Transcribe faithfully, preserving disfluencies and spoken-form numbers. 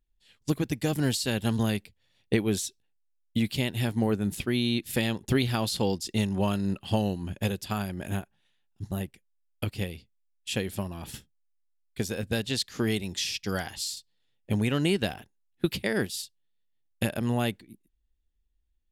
look what the governor said. I'm like, it was, you can't have more than three fam three households in one home at a time. And I, I'm like, okay, shut your phone off. Because that's just creating stress. And we don't need that. Who cares? I'm like,